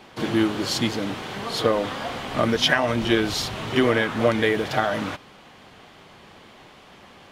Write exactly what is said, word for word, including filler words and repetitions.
to do this season. So um, the challenge is doing it one day at a time.